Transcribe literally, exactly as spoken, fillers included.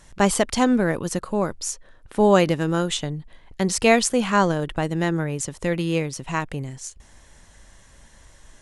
By September it was a corpse, void of emotion, and scarcely hallowed by the memories of thirty years of happiness.